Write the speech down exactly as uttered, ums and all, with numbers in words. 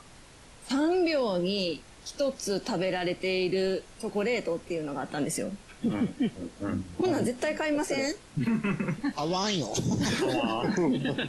さんびょうにひとつ食べられているチョコレートっていうのがあったんですよ。うんうん、こんなん絶対買いません？合わんよ。